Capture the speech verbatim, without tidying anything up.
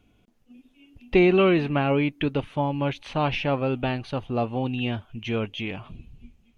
Taylor is married to the former Sasha Wilbanks of Lavonia, Georgia.